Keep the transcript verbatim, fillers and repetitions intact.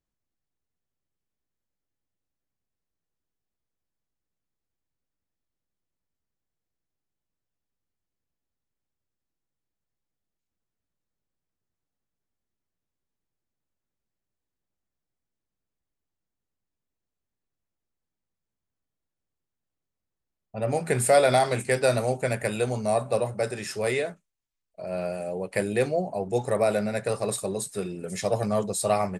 انا ممكن فعلا اعمل كده. انا ممكن اكلمه النهارده اروح بدري شويه، أه واكلمه، او بكره بقى، لان انا كده خلاص خلصت ال... مش هروح النهارده الصراحه.